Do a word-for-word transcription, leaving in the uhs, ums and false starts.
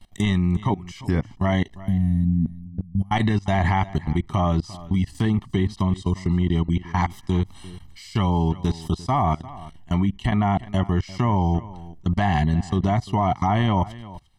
in coach, yeah. right? And why does that happen? Because we think based on social media, we have to show this facade, and we cannot ever show the bad. And so that's why I often